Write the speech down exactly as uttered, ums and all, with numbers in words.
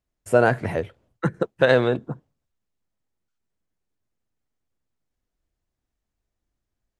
بس انا اكل حلو. فاهم انت؟